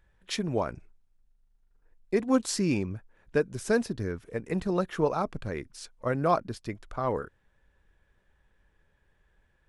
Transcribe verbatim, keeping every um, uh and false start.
Section one. It would seem that the sensitive and intellectual appetites are not distinct powers.